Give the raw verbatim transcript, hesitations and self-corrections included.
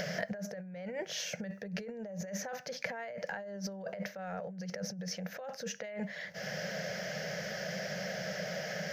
dass der Mensch mit Beginn der Sesshaftigkeit, also etwa, um sich das ein bisschen vorzustellen,